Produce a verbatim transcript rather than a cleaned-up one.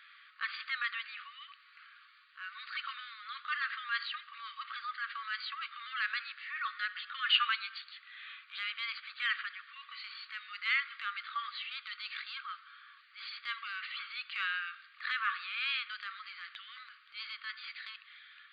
Un système à deux niveaux, euh, montrer comment on encode l'information, comment on représente l'information et comment on la manipule en appliquant un champ magnétique. Et j'avais bien expliqué à la fin du cours que ces systèmes modèles nous permettra ensuite de décrire des systèmes euh, physiques euh, très variés, notamment des atomes, des états discrets